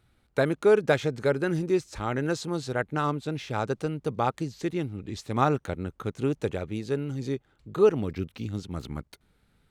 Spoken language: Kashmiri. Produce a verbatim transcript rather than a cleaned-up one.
تٔمہِ کٔر دہشت گردَن ہٕنٛدِس ژھانٛڑنس منٛز رٹنہٕ آمژن شہادتن تہٕ باقٕے ذٔریعن ہُنٛد اِستعمال کرنہٕ خٲطرٕ تجاویزن ہٕنٛزِ غٲر موجوٗدگی ہٕنٛز مذمت۔